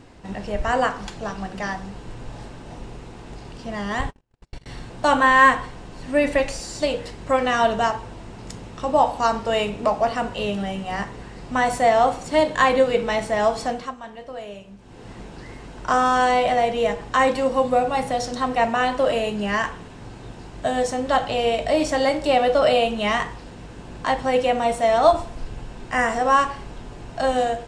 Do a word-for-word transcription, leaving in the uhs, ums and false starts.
โอเคป้าหลักหลักเหมือนกันโอเคนะต่อมา reflexive pronoun หรือแบบเขาบอกความตัวเองบอกว่าทำเองอะไรอย่างเงี้ย myself เช่น I do it myself ฉันทำมันด้วยตัวเอง I อะไรดีอะ I do homework myself ฉันทำการบ้านด้วยตัวเองเงี้ยเออฉัน .a เอ้ยฉันเล่นเกมด้วยตัวเองเงี้ย I play game myself อ่ะใช่ป่ะเออ